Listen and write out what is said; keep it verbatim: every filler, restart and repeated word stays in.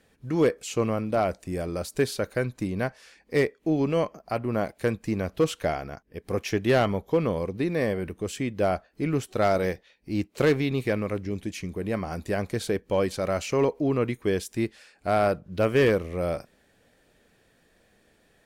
Due sono andati alla stessa cantina e uno ad una cantina toscana. E procediamo con ordine, così da illustrare i tre vini che hanno raggiunto i cinque diamanti, anche se poi sarà solo uno di questi ad aver